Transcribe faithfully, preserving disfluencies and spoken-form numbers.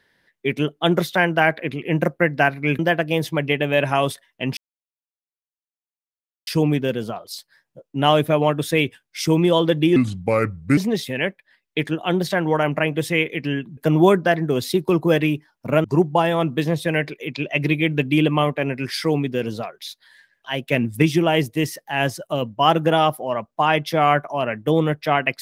It'll understand that, it'll interpret that, it'll run that against my data warehouse and show me the results. Now, if I want to say, show me all the deals by business unit, it'll understand what I'm trying to say. It'll convert that into a S Q L query, run group by on business unit. It'll aggregate the deal amount and it'll show me the results. I can visualize this as a bar graph or a pie chart or a donut chart,